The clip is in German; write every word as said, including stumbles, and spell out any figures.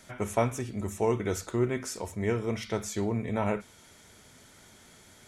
befand sich im Gefolge des Königs auf mehreren Stationen innerhalb